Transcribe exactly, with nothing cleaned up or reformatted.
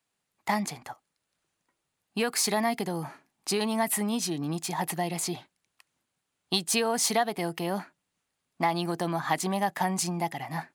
タンジェント。よく知らないけどじゅうにがつにじゅうににち発売らしい。一応調べておけよ。何事も初めが肝心だからな。